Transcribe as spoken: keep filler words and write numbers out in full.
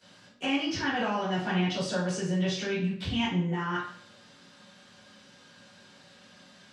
Anytime at all in the financial services industry, you can't not